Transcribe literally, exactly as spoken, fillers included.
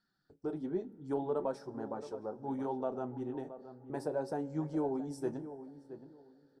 gibi yollara başvurmaya başladılar. Bu yollardan birini, mesela sen Yu-Gi-Oh'u izledin.